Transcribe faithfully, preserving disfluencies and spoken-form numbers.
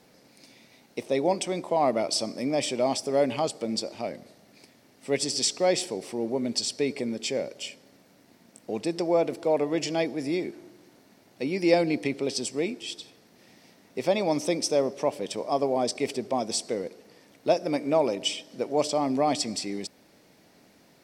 If they want to inquire about something, they should ask their own husbands at home, for it is disgraceful for a woman to speak in the church. Or did the word of God originate with you? Are you the only people it has reached? If anyone thinks they're a prophet or otherwise gifted by the Spirit, let them acknowledge that what I'm writing to you is